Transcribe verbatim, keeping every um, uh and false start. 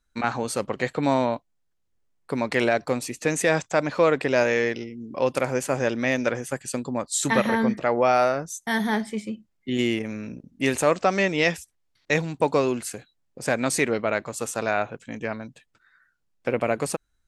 más uso, porque es como, como que la consistencia está mejor que la de otras de esas de almendras, esas que son como súper Ajá, recontraguadas. ajá, sí, sí. Y, mm, y el sabor también, y es, es un poco dulce. O sea, no sirve para cosas saladas, definitivamente. Pero para cosas